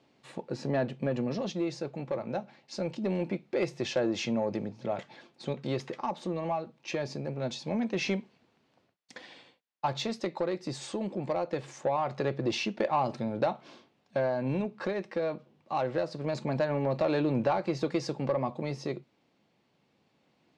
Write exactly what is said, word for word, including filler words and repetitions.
să mergem în jos și de aici să cumpărăm, da? Să închidem un pic peste șaizeci și nouă de mii de dolari. Este absolut normal ceea ce se întâmplă în aceste momente și aceste corecții sunt cumpărate foarte repede și pe altcoin-uri, da? Nu cred că ar vrea să primesc comentarii în următoarele luni. Dacă este ok să cumpărăm acum, este